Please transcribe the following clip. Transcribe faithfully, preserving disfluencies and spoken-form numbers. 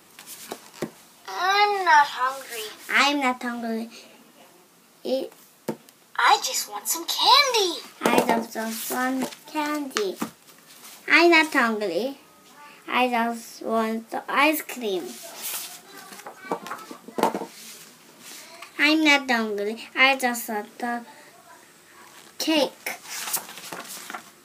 I'm not hungry. I'm not hungry. It, I just want some candy. I just want candy. I'm not hungry. I just want the ice cream. I'm not hungry. I just want the cake.